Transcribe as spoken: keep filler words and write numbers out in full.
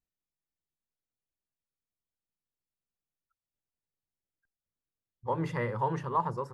هو مش هي... هو مش هيلاحظ اصلا